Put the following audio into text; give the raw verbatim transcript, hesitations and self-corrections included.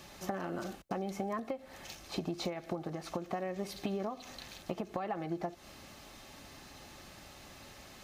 La mia insegnante ci dice appunto di ascoltare il respiro e che poi la meditazione